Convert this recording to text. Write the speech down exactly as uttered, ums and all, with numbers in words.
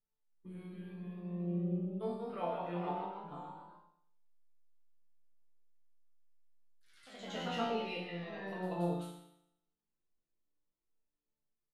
Mm, non proprio, no, no. Cioè, facciamo che ho